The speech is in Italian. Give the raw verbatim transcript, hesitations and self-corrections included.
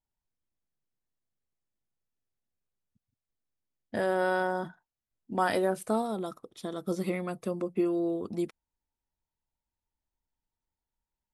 Eh, ma in realtà la, co- cioè, la cosa che mi mette un po' più di